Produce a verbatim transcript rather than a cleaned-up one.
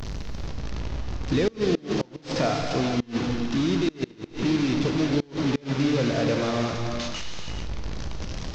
lewru augusta ɗum yiide ɓuri toɓugo nder diwal adamawa